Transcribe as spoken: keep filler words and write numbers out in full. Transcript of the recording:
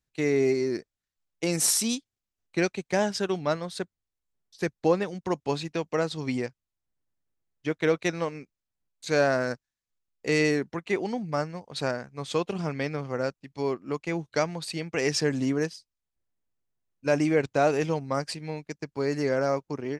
que en sí creo que cada ser humano se, se pone un propósito para su vida. Yo creo que no, o sea, eh, porque un humano, o sea, nosotros al menos, ¿verdad? Tipo, lo que buscamos siempre es ser libres. La libertad es lo máximo que te puede llegar a ocurrir.